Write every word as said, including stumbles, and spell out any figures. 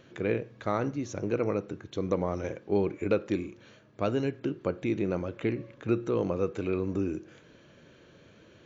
காஞ்சி சங்கர மடத்துக்கு சொந்தமான ஓர் இடத்தில் பதினெட்டு பட்டியலின மக்கள் கிறித்தவ மதத்திலிருந்து